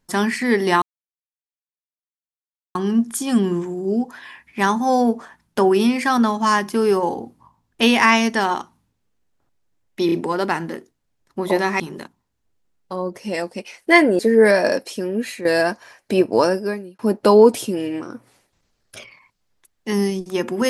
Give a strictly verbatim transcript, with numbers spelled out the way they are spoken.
像是梁梁静茹，然后抖音上的话就有 A I 的比利博的版本，我觉得还行的。OK OK，那你就是平时比伯的歌你会都听吗？嗯，也不会